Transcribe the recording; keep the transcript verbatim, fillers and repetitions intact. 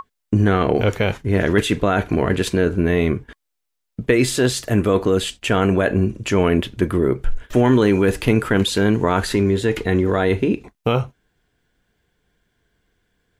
No. Okay. Yeah, Richie Blackmore. I just know the name. Bassist and vocalist John Wetton joined the group, formerly with King Crimson, Roxy Music, and Uriah Heep. Huh?